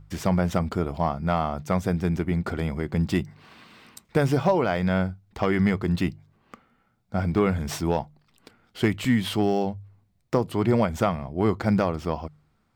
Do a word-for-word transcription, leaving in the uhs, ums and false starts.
只上班上课的话，那张善政这边可能也会跟进。但是后来呢，桃园没有跟进，那很多人很失望。所以据说到昨天晚上啊，我有看到的时候，